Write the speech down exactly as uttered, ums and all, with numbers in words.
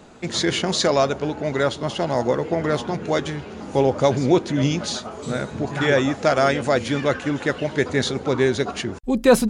Tem que ser chancelada pelo Congresso Nacional. Agora o Congresso não pode colocar um outro índice, né, porque aí estará invadindo aquilo que é competência do Poder Executivo. O texto